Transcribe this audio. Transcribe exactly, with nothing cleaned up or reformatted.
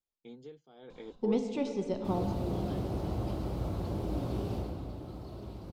Angel Fire The Airport. mistress is at home.